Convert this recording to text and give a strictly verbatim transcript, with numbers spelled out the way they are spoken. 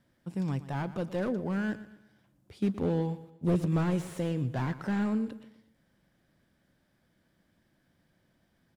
nothing like that. But there weren't people with my same background